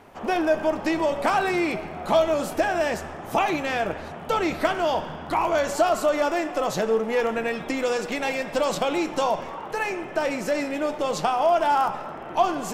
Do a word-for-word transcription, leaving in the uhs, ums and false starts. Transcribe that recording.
Del Deportivo Cali, con ustedes, Fainer, Torijano, cabezazo y adentro. Se durmieron en el tiro de esquina y entró solito. treinta y seis minutos ahora, once.